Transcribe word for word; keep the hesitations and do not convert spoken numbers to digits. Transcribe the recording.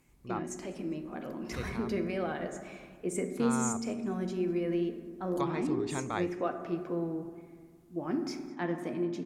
you know, it's taken me quite a long time to realize is that this technology really aligns with what people want out of the energy